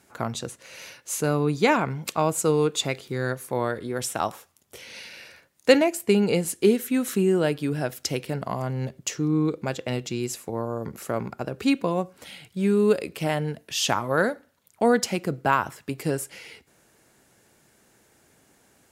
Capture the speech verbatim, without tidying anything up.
conscious. So yeah, also check here for yourself. The next thing is, if you feel like you have taken on too much energies for, from other people, you can shower or take a bath, because